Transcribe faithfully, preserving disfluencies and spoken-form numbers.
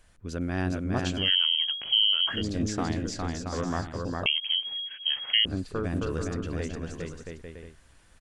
was a man of much Christian science, science, a remarkable, remarkable evangelistic faith.